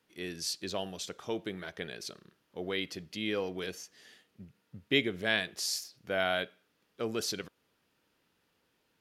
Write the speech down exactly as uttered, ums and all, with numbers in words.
is is almost a coping mechanism, a way to deal with big events that elicit a